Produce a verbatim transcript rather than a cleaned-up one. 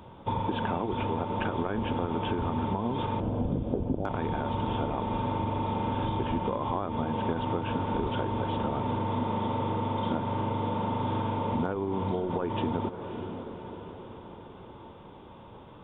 This car, which will have a cut range of over two hundred miles, about eight hours to set up. If you've got a higher mains gas pressure, it will take less time. So, no more waiting at the